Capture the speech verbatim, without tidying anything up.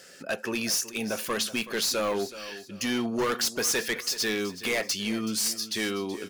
at least in the first week or so, do work specific to get used to